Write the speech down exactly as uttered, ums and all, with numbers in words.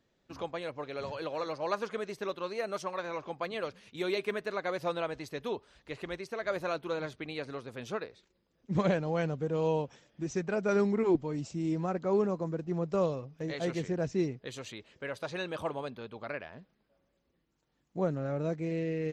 tus compañeros, porque lo, lo, los golazos que metiste el otro día no son gracias a los compañeros, y hoy hay que meter la cabeza donde la metiste tú, que es que metiste la cabeza a la altura de las espinillas de los defensores. Bueno, bueno, pero de, se trata de un grupo, y si marca uno, convertimos todo. Hay, hay que sí, ser así. Eso sí, pero estás en el mejor momento de tu carrera, ¿eh? Bueno, la verdad que